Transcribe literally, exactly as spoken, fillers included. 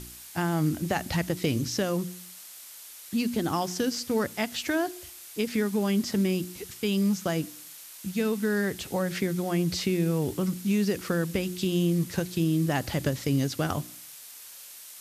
um, that type of thing. So you can also store extra if you're going to make things like yogurt, or if you're going to use it for baking, cooking, that type of thing as well.